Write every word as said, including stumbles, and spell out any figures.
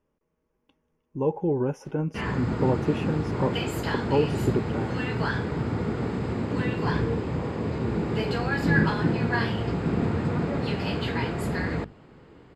Local residents and politicians are opposed to the plan. The doors are on your right. You can transfer